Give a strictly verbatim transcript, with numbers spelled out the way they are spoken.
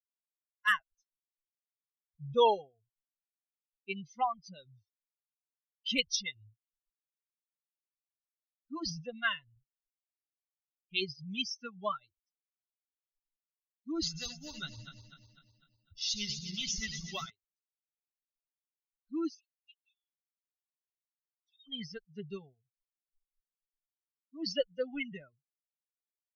at, door, in front of, kitchen. Who's the man? He's Mister White. Who's the woman? She's Missus White. Who's Johnny's at the door? Who's at the window?